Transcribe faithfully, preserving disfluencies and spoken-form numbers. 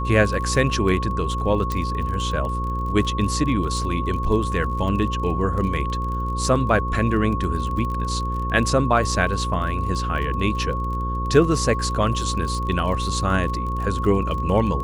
She has accentuated those qualities in herself which insidiously impose their bondage over her mate, some by pandering to his weakness, and some by satisfying his higher nature, till the sex consciousness in our society has grown abnormal